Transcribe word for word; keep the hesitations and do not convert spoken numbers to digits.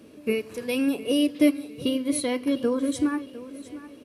Hütteling eter, geef de suiker door de smaak.